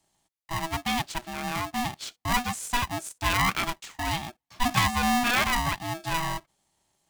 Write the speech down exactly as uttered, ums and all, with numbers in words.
On the beach, if you know a beach, or just sit and stare at a tree. It doesn't matter what you do.